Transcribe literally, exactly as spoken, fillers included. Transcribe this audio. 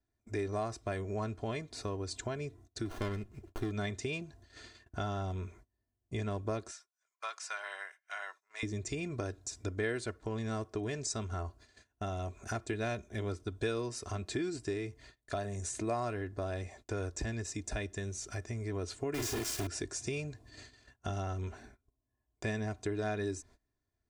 they lost by one point, so it was twenty to nineteen. Um, you know, Bucks Bucks are are amazing team, but the Bears are pulling out the win somehow. Uh, after that, it was the Bills on Tuesday getting slaughtered by the Tennessee Titans. I think it was forty-six to sixteen. Um, then after that is